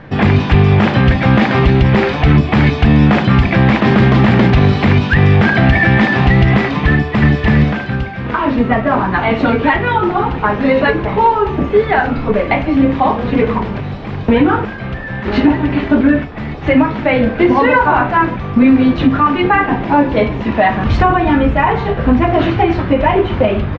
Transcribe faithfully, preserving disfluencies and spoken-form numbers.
Je les adore, Anna. Elles sur le canon, non? Ah, je les aime trop aussi. Trop belles. Est-ce que je les prends? Tu les prends. Mais non, j'ai pas ta carte bleue. C'est moi qui paye. T'es sûre? Oui, oui, tu me prends un PayPal. Ok, super. Je t'ai envoyé un message, comme ça t'as juste à aller sur PayPal et tu payes.